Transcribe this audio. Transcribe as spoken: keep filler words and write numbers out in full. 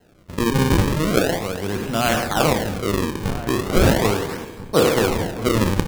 But it's not, I don't